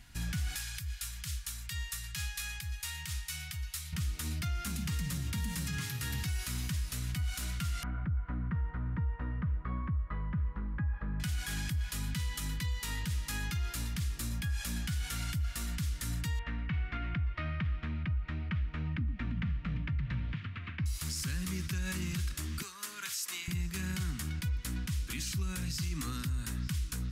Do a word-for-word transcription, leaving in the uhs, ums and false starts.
Заметает город снегом, пришла зима.